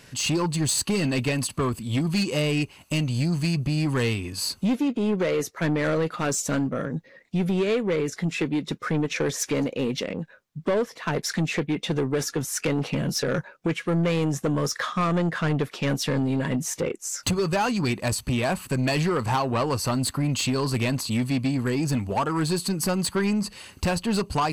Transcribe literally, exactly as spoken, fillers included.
shields your skin against both U V A and U V B rays. U V B rays primarily cause sunburn. U V A rays contribute to premature skin aging. Both types contribute to the risk of skin cancer, which remains the most common kind of cancer in the United States. To evaluate S P F, the measure of how well a sunscreen shields against U V B rays and water-resistant sunscreens, testers apply